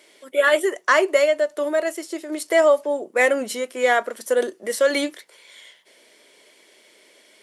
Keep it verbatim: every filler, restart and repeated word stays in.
Porque a, a ideia da turma era assistir filmes de terror. Era um dia que a professora deixou livre.